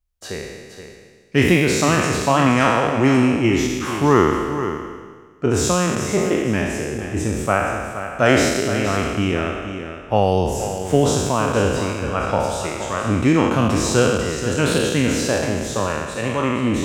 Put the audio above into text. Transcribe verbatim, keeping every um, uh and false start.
They think that science is finding out what really is true. But the scientific method is in fact based on the idea of falsifiability and hypotheses. Right? We do not come to certainties. There's no such thing as set in science. Anybody who uses